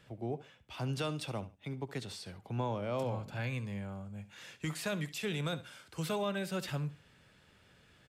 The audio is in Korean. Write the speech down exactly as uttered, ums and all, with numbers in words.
보고 반전처럼 행복해졌어요. 고마워요. 어, 다행이네요. 네. 육삼육칠님은 도서관에서 잠